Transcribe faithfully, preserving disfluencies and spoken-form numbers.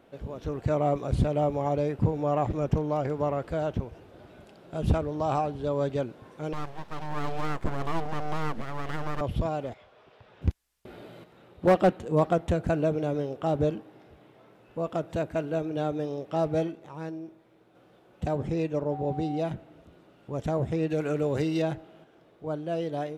إخوة الكرام، السلام عليكم ورحمة الله وبركاته. أسأل الله عز وجل أن يرزقنا وإياكم العلم النافع والعمل الصالح. وقد وقد تكلمنا من قبل وقد تكلمنا من قبل عن توحيد الربوبية وتوحيد الألوهية، والليلة إن